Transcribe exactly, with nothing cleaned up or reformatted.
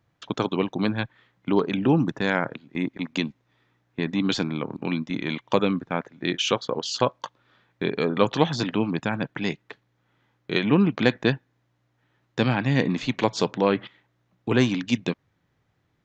عايزكم تاخدوا بالكم منها، اللي هو اللون بتاع الايه الجلد. هي دي مثلا لو نقول دي القدم بتاعه الايه الشخص او الساق، لو تلاحظ اللون بتاعنا بلاك، اللون البلاك ده ده معناه ان في بلاد سبلاي قليل جدا